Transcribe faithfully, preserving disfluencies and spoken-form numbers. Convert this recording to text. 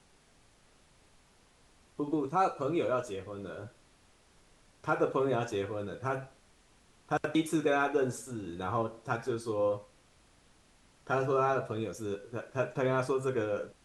不不，他朋友要结婚了，他的朋友要结婚了，他他第一次跟他认识，然后他就说，他说他的朋友是他他他跟他说这个